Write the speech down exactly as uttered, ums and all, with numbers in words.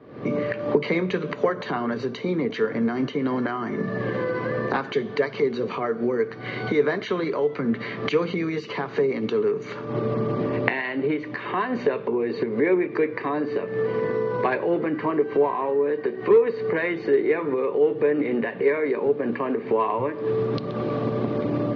who came to the port town as a teenager in nineteen oh nine. After decades of hard work, he eventually opened Joe Huey's Cafe in Duluth. And his concept was a very good concept. By open twenty-four hours, the first place ever opened in that area, open twenty-four hours.